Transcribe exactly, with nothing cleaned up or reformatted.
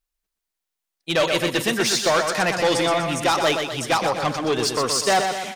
You know, if a defender starts kind of closing on him, he's got like he's got more comfortable with his first step,